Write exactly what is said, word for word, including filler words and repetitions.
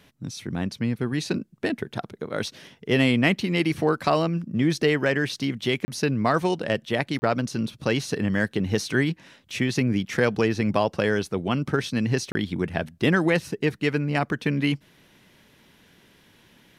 This reminds me of a recent banter topic of ours. In a nineteen eighty-four column, Newsday writer Steve Jacobson marveled at Jackie Robinson's place in American history, choosing the trailblazing ball player as the one person in history he would have dinner with if given the opportunity.